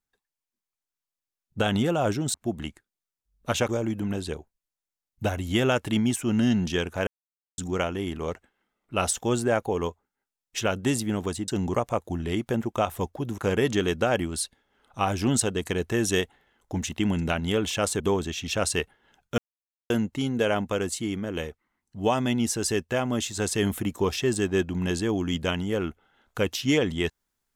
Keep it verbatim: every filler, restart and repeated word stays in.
Daniel a ajuns public, așa voia lui Dumnezeu. Dar el a trimis un înger care a deschis gura leilor, l-a scos de acolo și l-a dezvinovățit în groapa cu lei pentru că a făcut că regele Darius a ajuns să decreteze, cum citim în Daniel șase douăzeci și șase, întinderea împărăției mele, oamenii să se teamă și să se înfricoșeze de Dumnezeul lui Daniel, căci el este